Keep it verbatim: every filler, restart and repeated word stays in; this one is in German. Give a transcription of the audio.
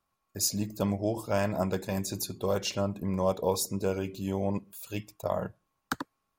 Es liegt am Hochrhein an der Grenze zu Deutschland im Nordosten der Region Fricktal.